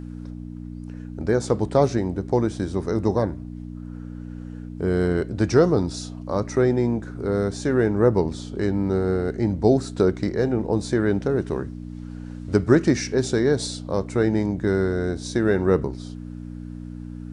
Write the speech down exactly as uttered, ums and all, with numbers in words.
And they are sabotaging the policies of Erdogan. Uh, the Germans are training uh, Syrian rebels in, uh, in both Turkey and in, on Syrian territory. The British S A S are training uh, Syrian rebels.